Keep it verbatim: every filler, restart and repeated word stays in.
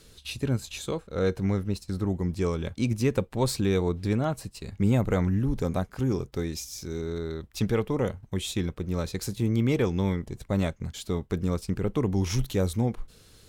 четырнадцать часов, это мы вместе с другом делали, и где-то после вот двенадцати меня прям люто накрыло, то есть э, температура очень сильно поднялась. Я, кстати, ее не мерил, но это понятно, что поднялась температура, был жуткий озноб.